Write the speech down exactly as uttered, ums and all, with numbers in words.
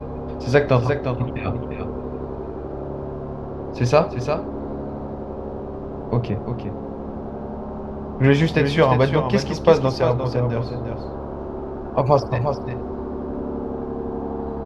C'est ça que t'es en train de faire. C'est ça? C'est ça? Ok, ok. Je vais juste être sûr, hein. Bah, donc qu'est-ce qui se passe dans ces Sanders? Enfin, c'était...